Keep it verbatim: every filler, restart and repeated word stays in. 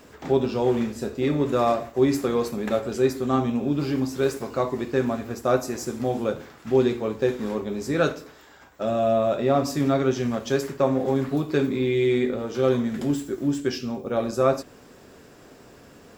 podržao ovu inicijativu da po istoj osnovi, dakle za istu namjenu udružimo sredstva kako bi te manifestacije se mogle bolje i kvalitetnije organizirati. Ja vam svim nagrađenima čestitam ovim putem i želim im uspješnu realizaciju.